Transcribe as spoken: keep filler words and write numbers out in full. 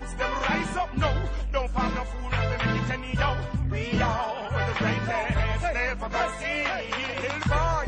Them rise up now. Don't fall no fool, not to make it anyhow. We are the greatest ever seen.